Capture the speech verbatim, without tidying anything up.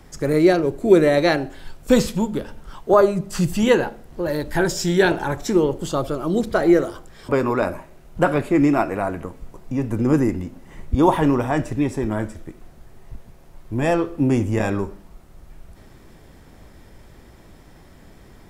iskareeyaan oo ku wadaagaan Facebook oo ay tifiyada kala siiyaan aragtidooda ku saabsan amuurta iyada baynu leedahay dhaqankeena inaan ilaalino iyo dadnimadeeni iyo waxaynu lahaan jirnay saynu ahaan jirnay meel meediyaalo